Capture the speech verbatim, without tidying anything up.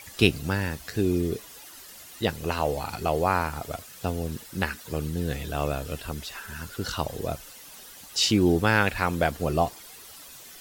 เก่งมากคืออย่างเราอะเราว่าแบบเราหนักเราเหนื่อยเราแบบเราทำช้าคือเขาแบบชิลมากทำแบบหัวเราะ